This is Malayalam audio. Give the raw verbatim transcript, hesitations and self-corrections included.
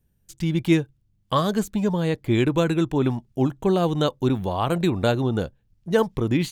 ടിവിക്ക് ആകസ്മികമായ കേടുപാടുകൾ പോലും ഉൾക്കൊള്ളാവുന്ന ഒരു വാറന്റി ഉണ്ടാകുമെന്ന് ഞാൻ പ്രതീക്ഷിച്ചില്ല.